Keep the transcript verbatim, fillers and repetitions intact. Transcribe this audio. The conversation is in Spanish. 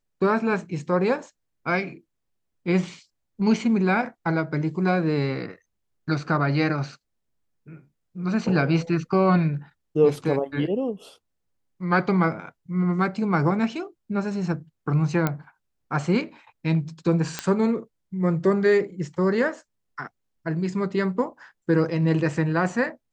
todas las historias hay, es muy similar a la película de Los Caballeros. No sé si la viste, es con Los este caballeros. Mato Ma- Matthew McConaughey, no sé si se pronuncia así, en donde son un montón de historias a- al mismo tiempo, pero en el desenlace